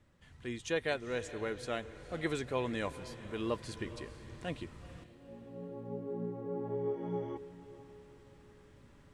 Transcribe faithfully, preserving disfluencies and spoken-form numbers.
Please check out the rest of the website or give us a call in the office. We'd love to speak to you. Thank you.